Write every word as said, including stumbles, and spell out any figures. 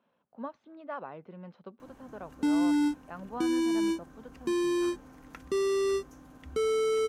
고맙습니다 말 들으면 저도 뿌듯하더라고요. 양보하는 사람이 더 뿌듯합니다.